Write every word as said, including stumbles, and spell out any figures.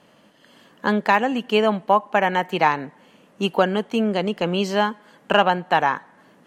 Encara li queda un poc per anar tirant, i quan no tinga ni camisa, rebentarà.